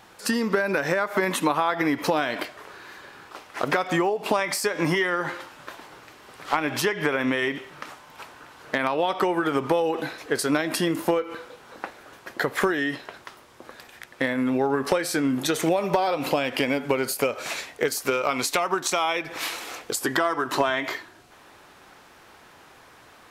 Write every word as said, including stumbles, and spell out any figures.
Steam bend a half inch mahogany plank. I've got the old plank sitting here on a jig that I made, and I'll walk over to the boat. It's a nineteen foot Capri, and we're replacing just one bottom plank in it, but it's the it's the on the starboard side, it's the garboard plank.